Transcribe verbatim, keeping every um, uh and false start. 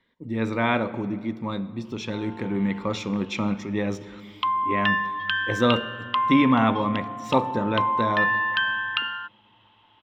Ugye ez rárakódik itt, majd biztos előkerül még hasonló, hogy sajnos ugye ez ilyen, ezzel a témával, meg szakterülettel